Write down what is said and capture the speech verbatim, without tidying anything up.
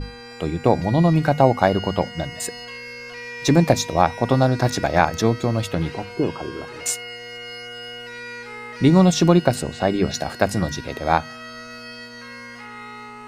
というと、物の見方を変えることなんです。自分たちとは異なる立場や状況の人に助けを借りるわけです。リンゴの搾りかすを再利用したふたつの事例では、